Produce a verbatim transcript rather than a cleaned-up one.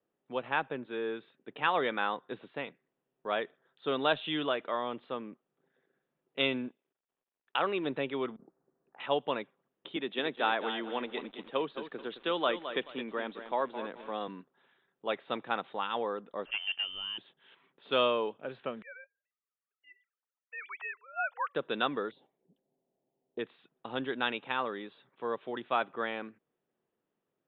what happens is the calorie amount is the same, right? So unless you like are on some, and I don't even think it would help on a ketogenic diet where you want to get in ketosis, because there's still like fifteen grams of carbs in it from like some kind of flour or so. I just don't get it. I worked up the numbers. It's one hundred ninety calories for a forty-five gram